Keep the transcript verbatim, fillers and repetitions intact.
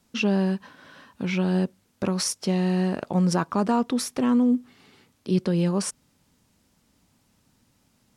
že, že proste on zakladal tú stranu, je to jeho